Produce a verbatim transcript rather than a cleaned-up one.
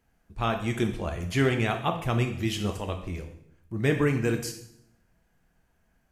the part you can play during our upcoming Visionathon appeal, remembering that it's